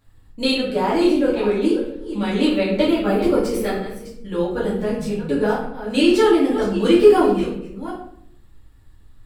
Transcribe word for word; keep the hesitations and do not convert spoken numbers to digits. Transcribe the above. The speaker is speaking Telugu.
నేను గ్యారేజీలోకి వెళ్ళి మళ్ళీ వెంటనే బయటకు వచ్చేసాను. లోపలంతా జిడ్డుగా, నిల్చోలేనంత మురికిగా ఉంది.